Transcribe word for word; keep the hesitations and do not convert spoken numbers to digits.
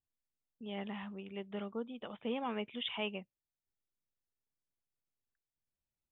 يا لهوي، للدرجة دي؟ طب اصل هي ما عملتلوش حاجة.